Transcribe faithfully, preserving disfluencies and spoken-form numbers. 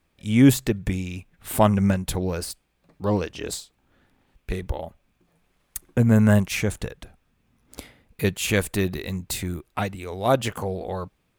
used to be fundamentalist religious people. And then that shifted. It shifted into ideological or